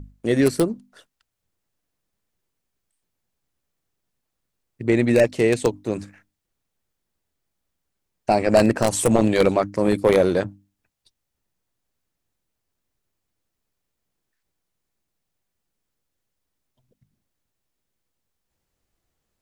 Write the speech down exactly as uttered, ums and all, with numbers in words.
Ne diyorsun? Beni bir daha K'ye soktun. Kanka ben de Kastamonu diyorum. Aklıma ilk o geldi.